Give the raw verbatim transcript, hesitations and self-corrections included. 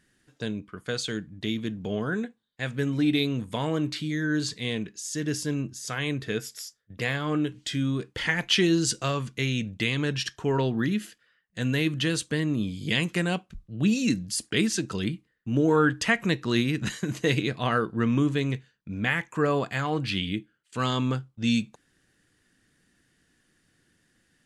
and Professor David Bourne have been leading volunteers and citizen scientists down to patches of a damaged coral reef, and they've just been yanking up weeds, basically. More technically, they are removing macroalgae from the